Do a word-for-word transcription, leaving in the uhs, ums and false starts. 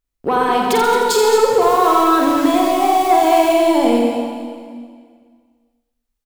Why don't you want me?